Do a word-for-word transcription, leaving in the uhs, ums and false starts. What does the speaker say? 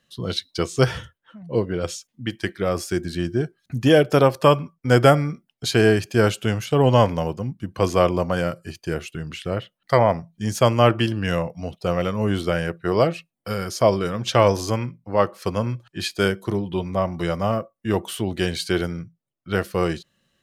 açıkçası. O biraz bir tık rahatsız ediciydi. Diğer taraftan neden şeye ihtiyaç duymuşlar onu anlamadım. Bir pazarlamaya ihtiyaç duymuşlar. Tamam, insanlar bilmiyor muhtemelen, o yüzden yapıyorlar. Ee, sallıyorum, Charles'ın vakfının işte kurulduğundan bu yana yoksul gençlerin refahı için